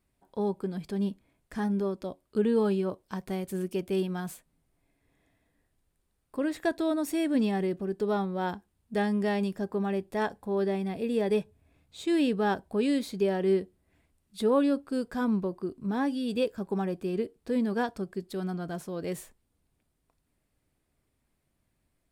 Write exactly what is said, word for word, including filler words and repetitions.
多くの人に感動と潤いを与え続けています。コルシカ島の西部にあるポルト湾は断崖に囲まれた広大なエリアで、周囲は固有種である常緑灌木マギーで囲まれているというのが特徴なのだそうです。